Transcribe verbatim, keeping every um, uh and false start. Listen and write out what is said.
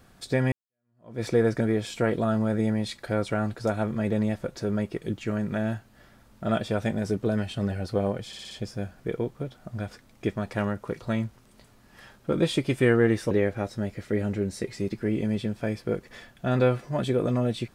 Image. Obviously there's going to be a straight line where the image curves around because I haven't made any effort to make it a joint there. And actually I think there's a blemish on there as well, which is a bit awkward. I'm going to have to give my camera a quick clean. But this should give you a really solid idea of how to make a three hundred sixty degree image in Facebook. And uh, once you've got the knowledge, you